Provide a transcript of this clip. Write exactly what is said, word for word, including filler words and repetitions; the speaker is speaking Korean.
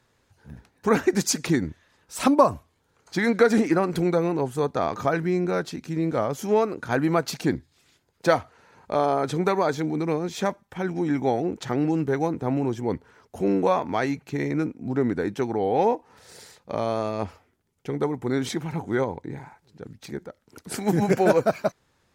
프라이드 치킨. 삼 번. 지금까지 이런 통닭은 없었다. 갈비인가 치킨인가. 수원 갈비맛 치킨. 자, 아, 정답을 아시는 분들은 샵 팔구일공, 장문 백 원, 단문 오십 원, 콩과 마이케이는 무료입니다. 이쪽으로 아, 정답을 보내주시기 바라고요. 이야, 진짜 미치겠다. 이십 분 뽑아